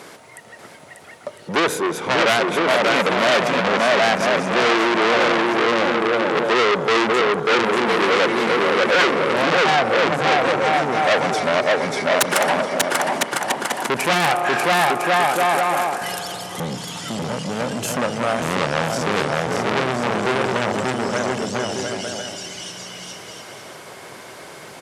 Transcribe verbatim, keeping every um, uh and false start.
This is hard. I can't imagine this lasting very long. There are birds or birds in the air. That one's not, that one's not. Good job, good job, good job. That's not right. That's it, that's it.